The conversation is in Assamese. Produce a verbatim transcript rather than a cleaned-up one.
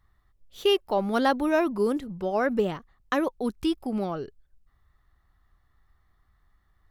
সেই কমলাবোৰৰ গোন্ধ বৰ বেয়া আৰু অতি কোমল।